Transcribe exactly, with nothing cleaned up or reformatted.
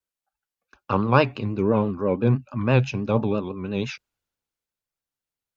Unlike in the round robin, a match in double elimination.